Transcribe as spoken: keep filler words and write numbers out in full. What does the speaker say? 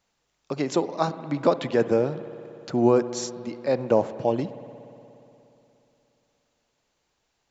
Okay, so uh, we got together towards the end of poly.